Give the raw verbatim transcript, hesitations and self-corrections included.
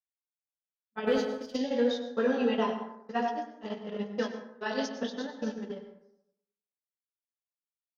Varios prisioneros fueron liberados gracias a la intervención de varias personas influyentes.